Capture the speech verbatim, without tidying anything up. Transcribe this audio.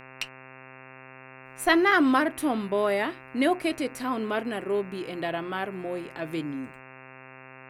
Sanam mar Tom Mboya ne oket e taon mar Nairobi e ndara mar Moi Avenue.